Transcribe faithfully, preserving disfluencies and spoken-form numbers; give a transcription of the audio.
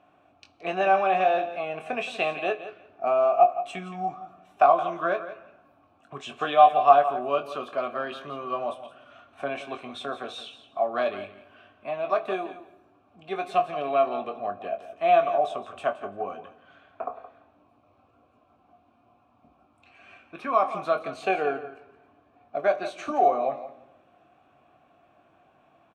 And then I went ahead and finish sanded it uh, up to one thousand grit, which is pretty awful high for wood, so it's got a very smooth, almost finished looking surface already. And I'd like to give it something that'll add a little bit more depth, and also protect the wood. The two options I've considered, I've got this Tru-Oil,